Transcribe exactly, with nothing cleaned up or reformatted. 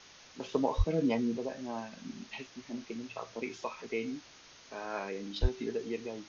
بس مؤخرا يعني بدأنا نحس إن إحنا ممكن نمشي على الطريق الصح تاني، فيعني شغفي بدأ يرجع